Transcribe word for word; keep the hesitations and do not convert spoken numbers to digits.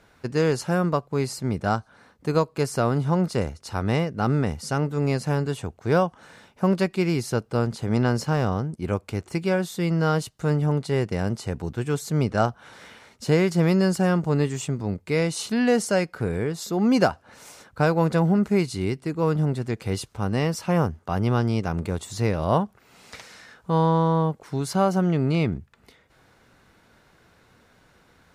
들 사연 받고 있습니다. 뜨겁게 싸운 형제, 자매, 남매, 쌍둥이의 사연도 좋고요. 형제끼리 있었던 재미난 사연, 이렇게 특이할 수 있나 싶은 형제에 대한 제보도 좋습니다. 제일 재밌는 사연 보내주신 분께 실내 사이클 쏩니다. 가요광장 홈페이지 뜨거운 형제들 게시판에 사연 많이 많이 남겨주세요. 어, 구사삼육 님